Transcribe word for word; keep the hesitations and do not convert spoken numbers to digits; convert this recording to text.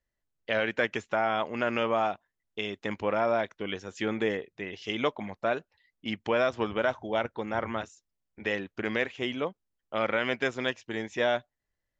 Ahorita que está una nueva eh, temporada, actualización de, de Halo como tal, y puedas volver a jugar con armas del primer Halo, ah, realmente es una experiencia